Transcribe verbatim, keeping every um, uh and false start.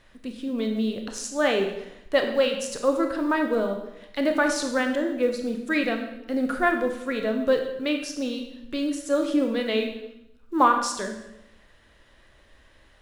The human me, a slave that waits to overcome my will, and if I surrender, gives me freedom, an incredible freedom, but makes me, being still human, a monster.